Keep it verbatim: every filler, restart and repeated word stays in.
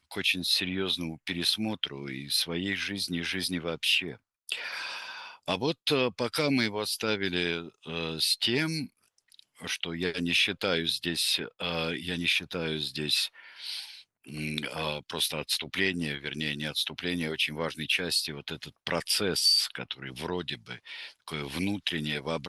к очень серьезному пересмотру и своей жизни, и жизни вообще. А вот э, пока мы его оставили э, с тем, что я не считаю здесь, э, я не считаю здесь м, а, просто отступление, вернее, не отступление, а очень важной части вот этот процесс, который вроде бы такое внутреннее воображение,